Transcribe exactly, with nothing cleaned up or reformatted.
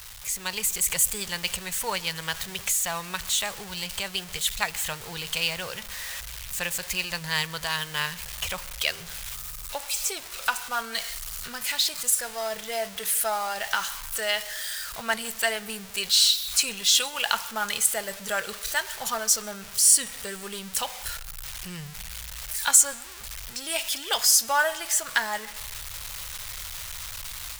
maximalistiska stilen det kan vi få genom att mixa och matcha olika vintageplagg från olika eror för att få till den här moderna krocken. Och typ att man, man kanske inte ska vara rädd för att eh, om man hittar en vintage tyllkjol att man istället drar upp den och har den som en supervolymtopp. Mm. Alltså, lek loss. Bara det liksom är